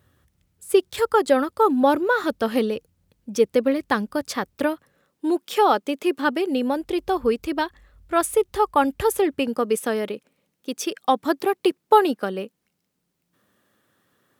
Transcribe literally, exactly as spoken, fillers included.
ଶିକ୍ଷକ ଜଣକ ମର୍ମାହତ ହେଲେ, ଯେତେବେଳେ ତାଙ୍କ ଛାତ୍ର ମୁଖ୍ୟ ଅତିଥି ଭାବେ ନିମନ୍ତ୍ରିତ ହୋଇଥିବା ପ୍ରସିଦ୍ଧ କଣ୍ଠଶିଳ୍ପୀଙ୍କ ବିଷୟରେ କିଛି ଅଭଦ୍ର ଟିପ୍ପଣୀ କଲେ।